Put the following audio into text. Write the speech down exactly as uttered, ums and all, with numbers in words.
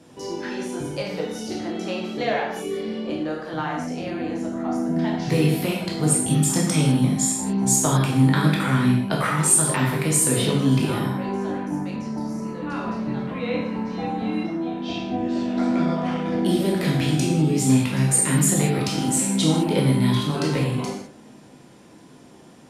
increases efforts to contain flare-ups in localized areas across the country. The effect was instantaneous, sparking an outcry across South Africa's social media. Even competing news networks and celebrities joined in a national debate.